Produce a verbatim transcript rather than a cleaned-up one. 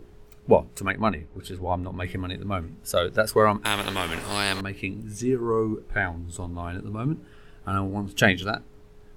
well, to make money, which is why I'm not making money at the moment. So that's where I am at the moment. I am making zero pounds online at the moment, and I want to change that.